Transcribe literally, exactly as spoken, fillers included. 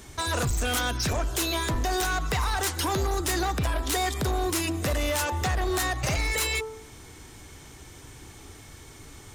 रसना छोटियां गल्लां प्यार थानू दिलों कर दे तू भी करया कर मैं